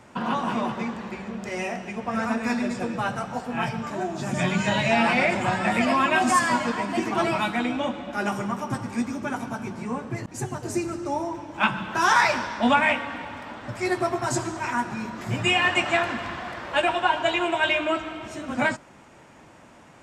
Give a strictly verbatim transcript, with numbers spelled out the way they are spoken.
Hindi. Hindi ko pa nga nagaling itong bata o kumain ka lang dyan. Galing talaga eh. Galing mo alam. Galing mo. Kala ko naman kapatid yun. Hindi ko pala kapatid yun. Isa pa to, sino to? Ah! Tay! O bakit? Ba't kayo nagpapapasok yung mga adik? Hindi adik yan. Ano ko ba? Ang dali mo makalimot. Sino ba?